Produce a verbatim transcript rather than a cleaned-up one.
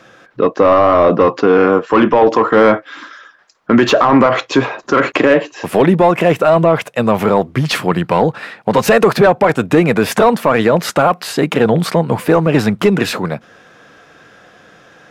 dat, uh, dat uh, volleybal toch uh, een beetje aandacht terugkrijgt. Volleybal krijgt aandacht en dan vooral beachvolleybal. Want dat zijn toch twee aparte dingen. De strandvariant staat, zeker in ons land, nog veel meer in zijn kinderschoenen.